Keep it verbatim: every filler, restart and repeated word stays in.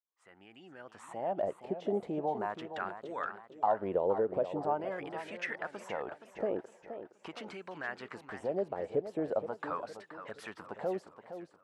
Send me an email to sam at kitchen table magic dot org. I'll read all of your questions on air in a future episode. Thanks. Kitchen Table Magic is presented by Hipsters of the Coast. Hipsters of the Coast.